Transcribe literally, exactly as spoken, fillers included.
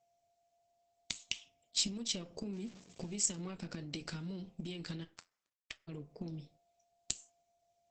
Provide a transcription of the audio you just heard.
kimu kya kkumi kubisaamu akakadde kamu byenkana lukumi.